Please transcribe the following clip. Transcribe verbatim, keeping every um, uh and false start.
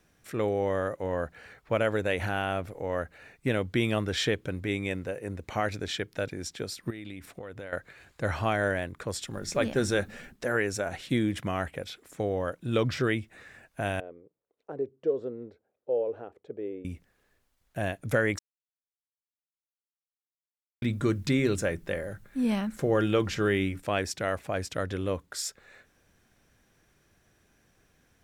floor or whatever they have, or, you know, being on the ship and being in the in the part of the ship that is just really for their their higher end customers. Like yeah. there's a there is a huge market for luxury, um, and it doesn't all have to be uh, very really good deals out there yeah. for luxury five star, five star deluxe.